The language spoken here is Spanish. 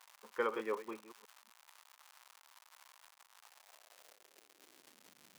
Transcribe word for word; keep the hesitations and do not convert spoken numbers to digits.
que lo que yo fui.